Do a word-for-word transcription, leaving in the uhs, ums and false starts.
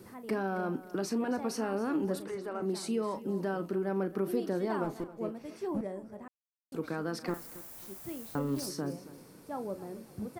que la setmana passada, després de l'emissió del programa El Profeta de Albacete, trucades que els